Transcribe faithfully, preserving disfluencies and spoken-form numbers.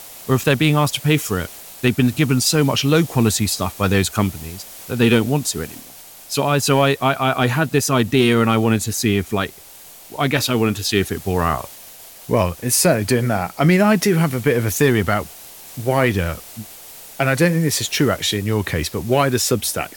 or if they're being asked to pay for it, they've been given so much low-quality stuff by those companies that they don't want to anymore. So I, so I, I, I had this idea, and I wanted to see if, like, I guess I wanted to see if it bore out. Well, it's certainly doing that. I mean, I do have a bit of a theory about wider, and I don't think this is true actually in your case, but wider Substack.